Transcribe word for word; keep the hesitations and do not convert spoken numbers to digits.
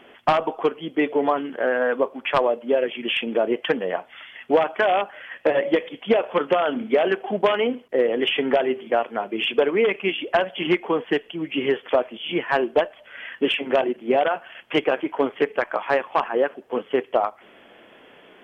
ئاب کوردی بێگومان وەکو چاوا دیارەژی لە شنگارێ تونەیە واتە یەکیتیا کوردان یا لە کوبانێ لە شنگالێ دیار نابێژی بەروەیەکێژی ئەف جهێ کۆنسپتی و جهێ استراتیژی هەلبەت لە شنگالێ دیارە پێکاتی کۆنسپتەکە هەیە خوا هەیەک و کۆنسپتە